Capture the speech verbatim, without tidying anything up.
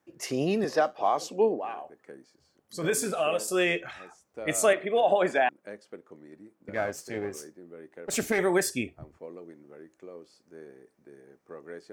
eighteen? Is that possible? Wow. So this is honestly, it's like people always ask. Expert committee. The guys too is. What's your favorite whiskey? I'm following very close the the progression.